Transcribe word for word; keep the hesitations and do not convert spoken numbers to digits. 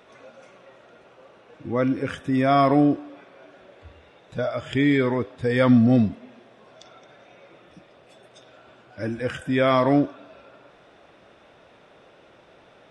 والاختيار تأخير التيمم. الاختيار